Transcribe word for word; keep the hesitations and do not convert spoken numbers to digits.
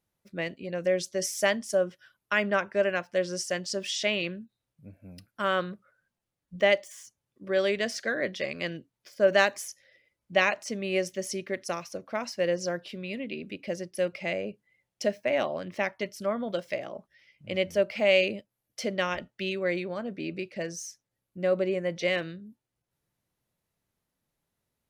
you know, there's this sense of I'm not good enough. There's a sense of shame. Mm-hmm. Um, that's really discouraging. And so that's, that to me is the secret sauce of CrossFit, is our community, because it's okay to fail. In fact, it's normal to fail, mm-hmm. and it's okay to not be where you want to be, because nobody in the gym